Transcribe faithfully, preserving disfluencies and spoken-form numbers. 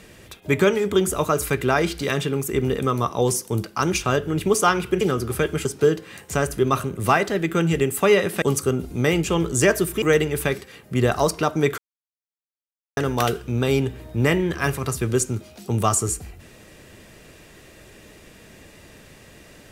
Wir können übrigens auch als Vergleich die Einstellungsebene immer mal aus- und anschalten. Und ich muss sagen, ich bin zufrieden, also gefällt mir das Bild. Das heißt, wir machen weiter. Wir können hier den Feuereffekt, unseren Main schon sehr zufrieden Grading-Effekt wieder ausklappen. Wir können gerne mal Main nennen, einfach, dass wir wissen, um was es geht.